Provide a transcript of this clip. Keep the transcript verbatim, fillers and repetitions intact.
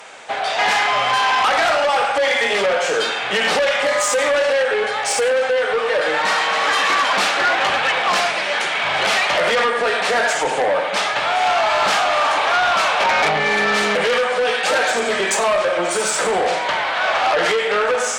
I got a lot of faith in you, Etcher. You play, stay right there, dude. Stay right there, look at me. Have you ever played catch before? Have you ever played catch with a guitar that was this cool? Are you getting nervous?